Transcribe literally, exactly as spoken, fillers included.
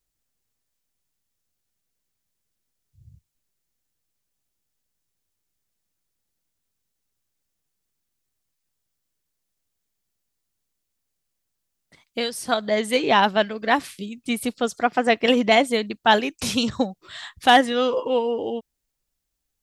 Eu só desenhava no grafite, se fosse para fazer aquele desenho de palitinho, fazia o,